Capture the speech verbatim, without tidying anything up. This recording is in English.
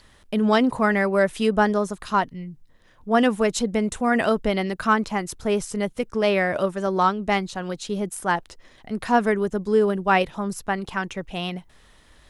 In one corner were a few bundles of cotton, one of which had been torn open and the contents placed in a thick layer over the long bench on which he had slept, and covered with a blue and white homespun counterpane.